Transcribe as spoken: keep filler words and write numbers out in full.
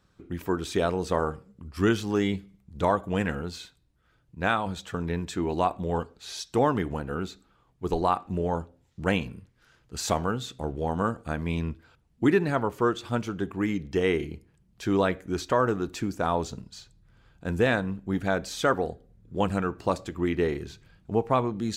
referred to Seattle as our drizzly, dark winters, now has turned into a lot more stormy winters with a lot more rain. The summers are warmer. I mean, we didn't have our first one hundred degree day to like the start of the two thousands. And then we've had several one hundred plus degree days. And we'll probably be